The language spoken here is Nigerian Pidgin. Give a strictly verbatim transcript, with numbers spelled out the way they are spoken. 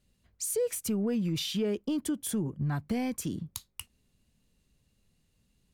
sixty wey you share into two na thirty.